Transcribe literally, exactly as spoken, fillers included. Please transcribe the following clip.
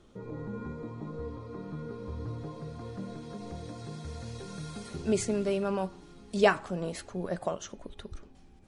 Mislim da imamo jako nisku ekološku kulturu.